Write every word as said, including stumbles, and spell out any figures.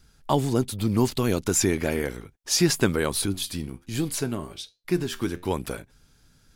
Ao volante do novo Toyota C H R. Se esse também é o seu destino, junte-se a nós. Cada escolha conta.